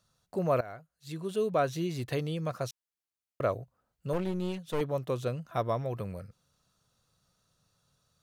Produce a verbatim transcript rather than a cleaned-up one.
कुमारआ जिगुजौ बाजि जिथाइनि माखासे सावथुनफोराव नलिनी जयवंतजों हाबा मावदोंमोन।